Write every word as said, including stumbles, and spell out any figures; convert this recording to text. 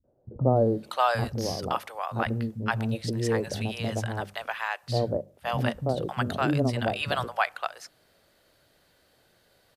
clothes, clothes after a while. After a while. Like, I've been using these hangers for years and I've never had velvet, velvet on my clothes, you know, even on the white clothes.